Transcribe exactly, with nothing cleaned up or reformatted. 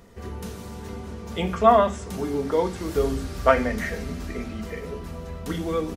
In class, we will go through those dimensions in detail. We will